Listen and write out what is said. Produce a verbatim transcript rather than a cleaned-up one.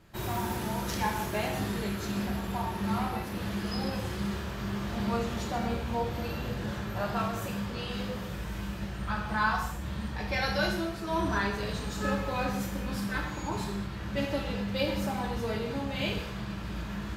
As peças direitinho, tá com copo não, vai pintura. O rosto também ficou trilho, ela tava sem trilho atrás. Aqui era dois looks normais, aí a gente trocou as espumas pra concha, personalizou ali no meio.